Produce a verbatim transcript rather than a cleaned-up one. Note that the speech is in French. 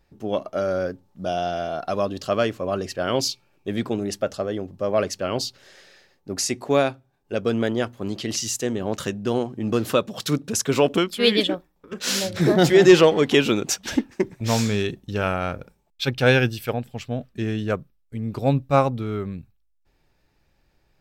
Pour euh, bah, avoir du travail, il faut avoir de l'expérience. Mais vu qu'on ne nous laisse pas travailler, on ne peut pas avoir l'expérience. Donc, c'est quoi la bonne manière pour niquer le système et rentrer dedans une bonne fois pour toutes, parce que j'en peux plus. Tuer des gens. Tuer des gens, ok, je note. Non, mais y a... chaque carrière est différente, franchement. Et il y a une grande part de...